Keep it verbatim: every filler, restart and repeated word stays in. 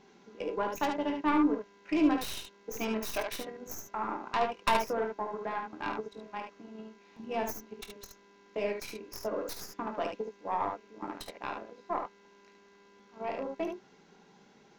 a website that I found with pretty much the same instructions. Um, I, I sort of followed them when I was doing my cleaning, and he has some pictures there too, so it's just kind of like his blog if you want to check out it as well. Alright, well, thank you.